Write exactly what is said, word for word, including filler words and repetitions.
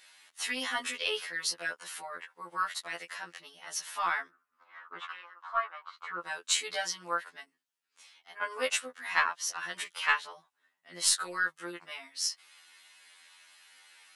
three hundred acres about the fort were worked by the company as a farm, which gave employment to about two dozen workmen, and on which were perhaps a hundred cattle and a score of brood mares.